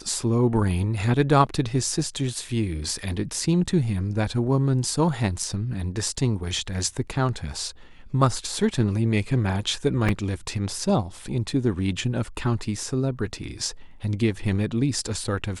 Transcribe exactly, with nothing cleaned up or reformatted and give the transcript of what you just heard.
Slowbrain had adopted his sister's views, and it seemed to him that a woman so handsome and distinguished as the Countess must certainly make a match that might lift himself into the region of county celebrities, and give him at least a sort of